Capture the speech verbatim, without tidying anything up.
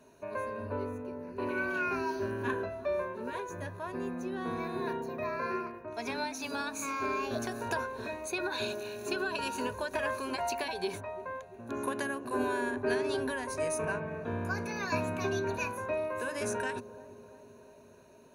するんですけどね。あ、いました。こんにちは。お邪魔します。ちょっと狭い狭いですね。孝太郎くんが近いです。孝太郎くんは何人暮らしですか？孝太郎は一人暮らしです。どうですか？